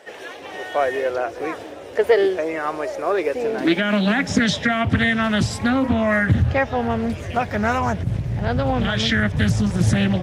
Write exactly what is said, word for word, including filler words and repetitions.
Five-year last week. Because depending on how much snow they get tonight. We got Alexis dropping in on a snowboard. Careful, Mommy. Look, another one. Another one. Not Mommy. Sure if this was the same.